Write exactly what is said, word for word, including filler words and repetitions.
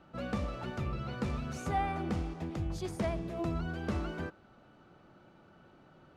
Say, she said,